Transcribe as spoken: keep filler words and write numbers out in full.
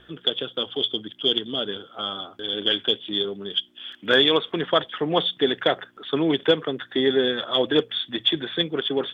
că aceasta a fost o victorie mare a egalității românești. Dar el o spune foarte frumos și delicat, să nu uităm, pentru că ele au dreptul să decide singure ce vor să